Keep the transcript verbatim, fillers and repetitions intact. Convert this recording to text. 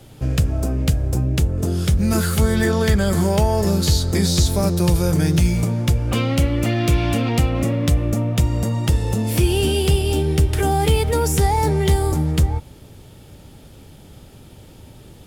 На хвилі лине голос і сватове мені.